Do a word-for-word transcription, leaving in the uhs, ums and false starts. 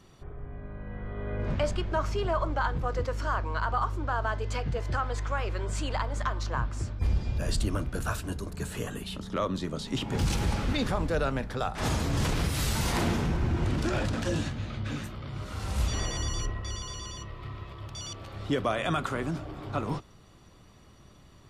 Es gibt noch viele unbeantwortete Fragen, aber offenbar war Detective Thomas Craven Ziel eines Anschlags. Da ist jemand bewaffnet und gefährlich. Was glauben Sie, was ich bin? Wie kommt er damit klar? Hier bei Emma Craven? Hallo?